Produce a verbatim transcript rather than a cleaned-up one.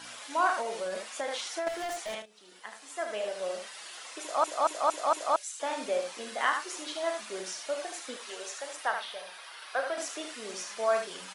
Moreover, such surplus energy as is available is also, also, also extended in the acquisition of goods for conspicuous consumption or conspicuous hoarding.